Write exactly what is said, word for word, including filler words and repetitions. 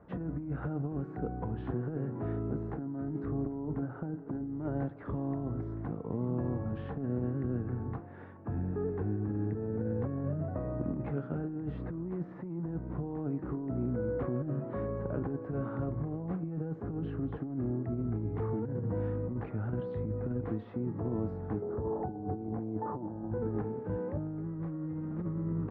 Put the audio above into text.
که بی حواس عاشقه مثل من تو رو به حد مرگ خواست عاشق که قلبش توی سینه پای کنی میکنه سردت هوای دستاش رو جنوبی میکنه اون که هرچی بد بشی باز به تو خوبی میکنه